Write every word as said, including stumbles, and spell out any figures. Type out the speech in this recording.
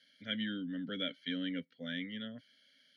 Have you remember that feeling of playing, you know?